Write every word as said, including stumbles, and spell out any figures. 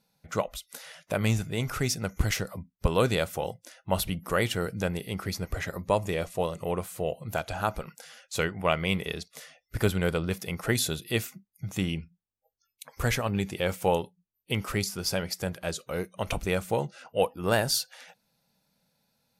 drops. That means that the increase in the pressure below the airfoil must be greater than the increase in the pressure above the airfoil in order for that to happen. So what I mean is, because we know the lift increases, if the pressure underneath the airfoil increased to the same extent as on top of the airfoil, or less,